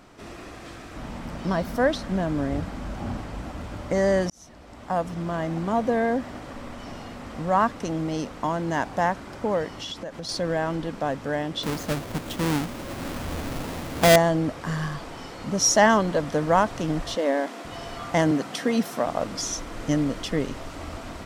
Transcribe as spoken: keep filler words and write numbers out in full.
My first memory is of my mother rocking me on that back porch that was surrounded by branches of the tree. And uh, the sound of the rocking chair and the tree frogs in the tree.